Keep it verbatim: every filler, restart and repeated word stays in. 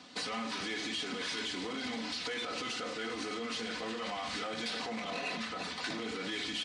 Strana za dvije tisuće dvadeset treću godinu, peta točka prijedlog za donošenje programa građenja komunalne infrastrukture za dvije tisuće